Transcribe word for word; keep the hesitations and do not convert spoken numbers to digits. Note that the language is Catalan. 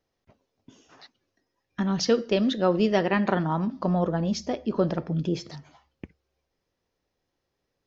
En el seu temps gaudí de gran renom com a organista i contrapuntista.